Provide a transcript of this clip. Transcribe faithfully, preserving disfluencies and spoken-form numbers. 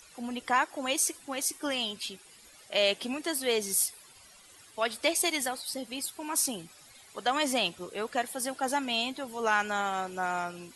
comunicar com esse, com esse cliente, é, que muitas vezes pode terceirizar o seu serviço, como assim? Vou dar um exemplo. Eu quero fazer um casamento, eu vou lá na, na,